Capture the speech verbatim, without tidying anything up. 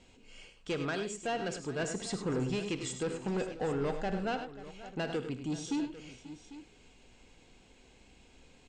Και μάλιστα να σπουδάσει ψυχολογία και της το εύχομαι ολόκαρδα να το επιτύχει.